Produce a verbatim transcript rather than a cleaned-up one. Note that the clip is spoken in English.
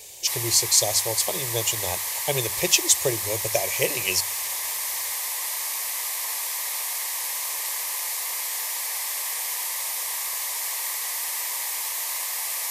can be successful. It's funny you mentioned that. I mean, the pitching's pretty good, but that hitting is